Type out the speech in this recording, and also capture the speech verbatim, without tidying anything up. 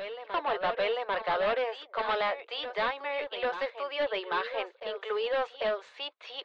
como el papel de marcadores, como la D-Dimer y los estudios de imagen, incluidos el C T